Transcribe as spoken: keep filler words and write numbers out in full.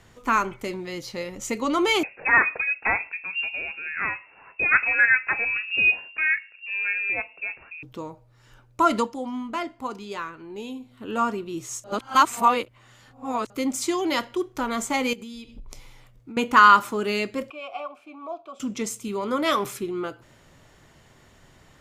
Tante invece, secondo me. Poi dopo un bel po' di anni l'ho rivisto. Poi ho attenzione a tutta una serie di metafore, perché è un film molto suggestivo, non è un film